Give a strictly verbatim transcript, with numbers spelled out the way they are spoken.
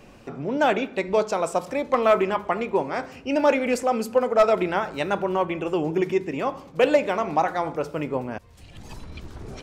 முன்னாடி டெக்பாஸ் சேனலை சப்ஸ்கிரைப் பண்ணல அப்படின்னா பண்ணிக்கோங்க. இந்த மாதிரி வீடியோஸ்லாம் மிஸ் பண்ணக்கூடாது அப்படின்னா என்ன பண்ணணும் அப்படின்றது உங்களுக்கே தெரியும். பெல் ஐகானை மறக்காம பிரஸ் பண்ணிக்கோங்க.